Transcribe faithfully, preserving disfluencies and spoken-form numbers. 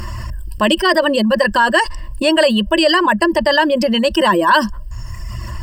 படிக்காதவன் என்பதற்காக எங்களை இப்படியெல்லாம் மட்டம் தட்டலாம் என்று நினைக்கிறாயா?